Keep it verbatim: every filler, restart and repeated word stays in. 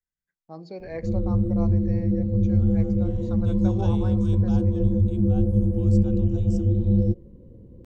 हमसे एक्स्ट्रा काम करा देते हैं या कुछ एक्स्ट्रा जो समय लगता देखो है वो भाई हमें देखो उसके एक पैसे बात नहीं बोलूँ देते। एक बात बोलूँ बॉस का तो भाई सब